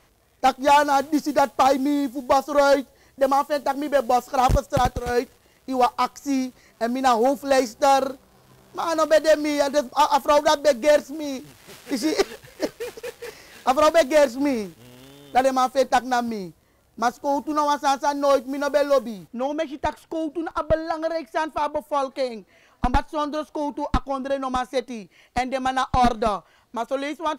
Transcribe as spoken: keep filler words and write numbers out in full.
Dat Jana, die ziet dat bij mij voor bos ruit. De man vindt dat ik bij Bosgravenstraat ruit. Iwa actie en mijn hoofdlijster. Maar nou bij de mij, een vrouw dat begeert me. Een vrouw begeert me. Dat de man vindt dat naar mij. Maar school toen was aan nooit meer bij lobby. Nou met je dat school toen een belangrijk zijn voor de bevolking. Omdat zonder school toen akondre no maar zitten en de man naar orde. Maar zo lees want